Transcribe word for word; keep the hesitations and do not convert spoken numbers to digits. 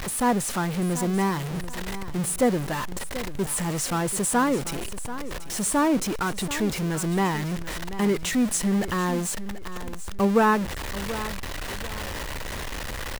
satisfy him as a man. Instead of that, it satisfies society. Society ought to treat him as a man, and it treats him as a rag.